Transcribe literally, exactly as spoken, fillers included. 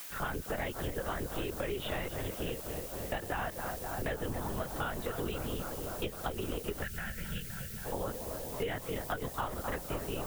خان سرائے کی زبان کے بڑے شاعر تھے سردار نذر محمد خان جدوئی بھی اس قبیلے کے سردار رہے اور سیاسی قد و قامت رکھتے تھے۔